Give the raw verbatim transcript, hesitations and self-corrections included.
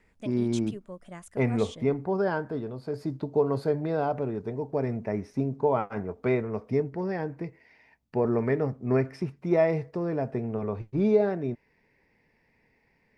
Then each Y pupil could ask a en los question. tiempos de antes, yo no sé si tú conoces mi edad, pero yo tengo cuarenta y cinco años, pero en los tiempos de antes, por lo menos no existía esto de la tecnología ni